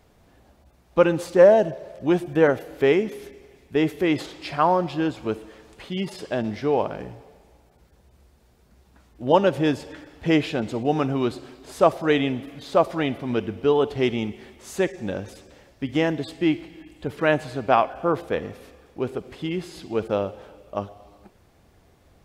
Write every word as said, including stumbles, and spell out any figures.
But instead, with their faith, they face challenges with peace and joy. One of his patients, a woman who was suffering, suffering from a debilitating sickness, began to speak to Francis about her faith with a peace, with a, a